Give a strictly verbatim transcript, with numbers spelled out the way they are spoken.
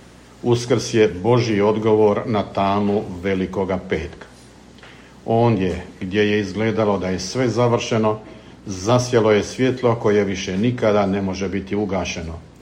Uskrs je Božji odgovor na tamu Velikoga petka. On je, gdje je izgledalo da je sve završeno, zasjelo je svjetlo koje više nikada ne može biti ugašeno.